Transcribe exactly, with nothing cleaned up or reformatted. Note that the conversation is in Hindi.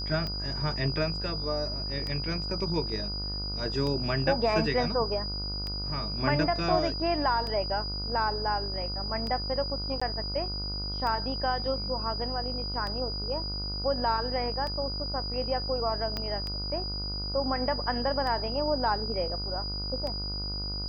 ट्रां हाँ, एंट्रेंस का ब ए एंट्रेंस का तो हो गया। अ, जो हो मंडप गया, सजेगा एंट्रेंस ना? हो गया। हाँ, मंडप मंडप का। तो देखिए लाल रहेगा, लाल लाल रहेगा। मंडप पे तो कुछ नहीं कर सकते। शादी का जो हुँ, सुहागन वाली निशानी होती है वो लाल रहेगा, तो उसको सफेद या कोई और रंग नहीं रख सकते। तो मंडप अंदर बना देंगे, वो लाल ही रहेगा पूरा। ठीक है।